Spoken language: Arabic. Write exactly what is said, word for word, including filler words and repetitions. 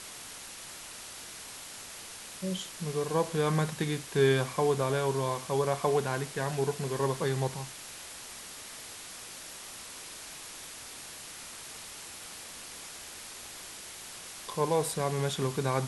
ماشي نجربها يا عم، انت تيجي تحود عليا ونروح، ولا احود عليك يا عم ونروح نجربها في اي مطعم. خلاص يا عم ماشي، لو كده عدي